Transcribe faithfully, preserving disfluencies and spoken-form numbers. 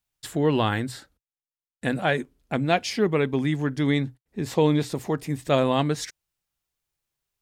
four lines. And I, I'm not sure, but I believe we're doing His Holiness the fourteenth Dalai Lama's